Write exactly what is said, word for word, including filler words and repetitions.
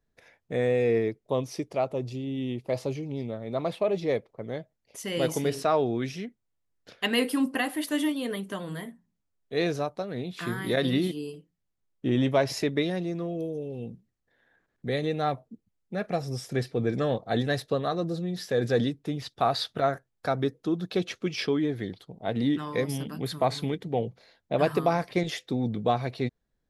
é, quando se trata de festa junina, ainda mais fora de época, né? Vai Sei, sei. começar hoje, É meio que um pré-festa junina, então, né? exatamente. Ah, E ali entendi. ele vai ser bem ali no, bem ali na, não é Praça dos Três Poderes, não, ali na Esplanada dos Ministérios. Ali tem espaço para caber tudo que é tipo de show e evento. Ali é Nossa, um um espaço bacana. muito bom. Aí vai ter Aham. barraquinha de tudo, barraquinha